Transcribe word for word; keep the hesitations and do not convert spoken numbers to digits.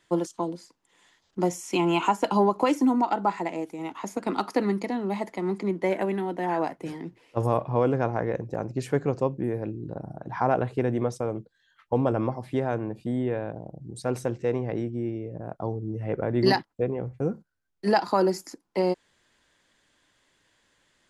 خالص، خالص. بس يعني حاسة هو كويس ان هم اربع حلقات، يعني حاسة كان اكتر من كده ان الواحد كان ممكن يتضايق قوي ان هو ضيع وقت يعني. طب ه- هقول لك على حاجة، انت عندكيش فكرة؟ طب ال- الحلقة الأخيرة دي مثلا هم لمحوا فيها ان في آه، مسلسل تاني هيجي، آه، او ان هيبقى ليه جزء لا، تاني او كده؟ لا خالص.